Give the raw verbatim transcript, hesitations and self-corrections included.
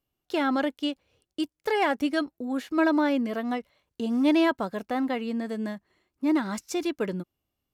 ക്യാമറയ്ക്ക് ഇത്രയധികം ഊഷ്മളമായ നിറങ്ങൾ എങ്ങനെയാ പകർത്താൻ കഴിയുന്നതെന്ന് ഞാൻ ആശ്ചര്യപ്പെടുന്നു.